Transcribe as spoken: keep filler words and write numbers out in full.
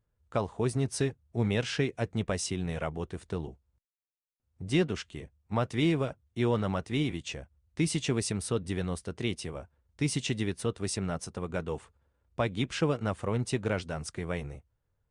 колхозницы, умершей от непосильной работы в тылу. Дедушки Матвеева Иона Матвеевича тысяча восемьсот девяносто третьего — тысяча девятьсот восемнадцатого годов, погибшего на фронте гражданской войны.